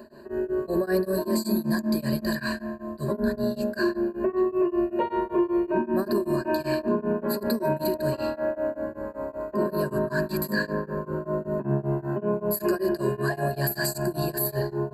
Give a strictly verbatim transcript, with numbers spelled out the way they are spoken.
お前の癒しになってやれたらどんなにいいか。窓を開け、外を見るといい。今夜は満月だ。疲れたお前を優しく癒す